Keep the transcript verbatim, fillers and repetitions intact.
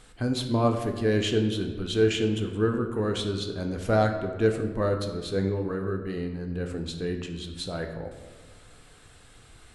Hence modifications in positions of river courses and the fact of different parts of a single river being in different stages of cycle.